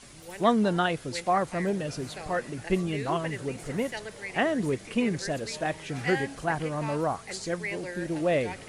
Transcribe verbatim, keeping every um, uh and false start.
flung the knife as far from him as his partly pinioned arms would permit, and with keen satisfaction heard it clatter on the rocks several feet away